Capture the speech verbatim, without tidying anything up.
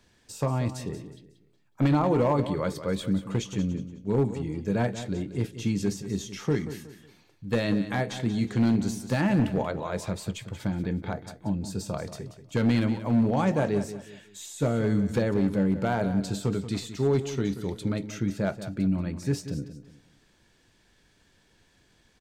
society. I mean, I would argue, I suppose, from a Christian worldview, that actually, if Jesus is truth, then actually you can understand why lies have such a profound impact on society. Do you know what I mean? And, and why that is so very, very bad, and to sort of destroy truth or to make truth out to be non-existent.